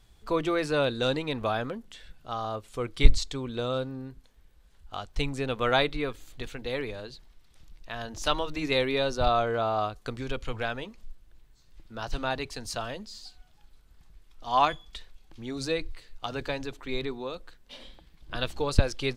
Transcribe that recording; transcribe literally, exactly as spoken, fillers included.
Kojo is a learning environment uh, for kids to learn uh, things in a variety of different areas, and some of these areas are uh, computer programming, mathematics and science, art, music, other kinds of creative work, and of course, as kids